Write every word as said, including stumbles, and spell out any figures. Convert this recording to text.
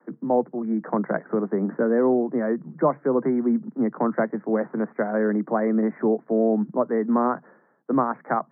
multiple year contract sort of thing. So they're all, you know, Josh Phillippe, we you know, contracted for Western Australia, and he played in their short form, like their Mar- the Marsh Cup